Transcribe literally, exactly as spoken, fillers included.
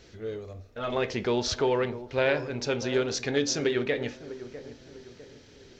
Agree with him. An unlikely goal-scoring player in terms of Jonas Knudsen, but you were getting your